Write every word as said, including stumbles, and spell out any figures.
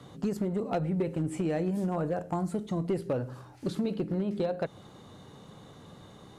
कि इसमें जो अभी वैकेंसी आई है नौ हज़ार पाँच सौ चौंतीस पद, उसमें कितनी क्या कर